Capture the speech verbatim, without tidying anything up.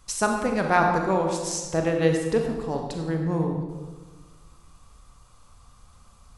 Something about the ghosts that it is difficult to remove.